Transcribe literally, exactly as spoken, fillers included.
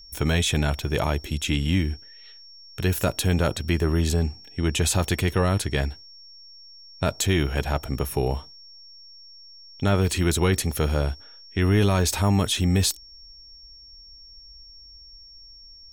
information out of the I P G U, but if that turned out to be the reason, he would just have to kick her out again. That too had happened before. Now that he was waiting for her, he realized how much he missed